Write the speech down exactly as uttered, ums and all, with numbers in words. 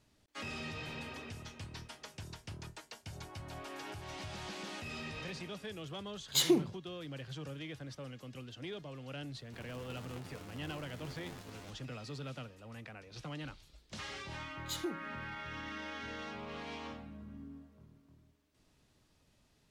tres y doce, nos vamos. Jesús Mejuto y María Jesús Rodríguez han estado en el control de sonido. Pablo Morán se ha encargado de la producción. Mañana, hora catorce, como siempre a las dos de la tarde, la una en Canarias. Hasta mañana.